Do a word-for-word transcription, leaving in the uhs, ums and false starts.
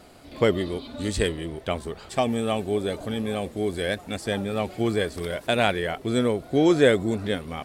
ဖွဲ့ပြီးဖို့ရွေးချယ်ပြီးဖို့တောင်းဆိုတာ၆မြင်းဆောင်၉၀ ခုနှစ်မြင်းဆောင်၉၀ ၂၀မြင်းဆောင်၉၀ဆိုရဲအဲ့ဒါတွေကဦးဇင်းတို့၉၀ခုနှစ်မှာ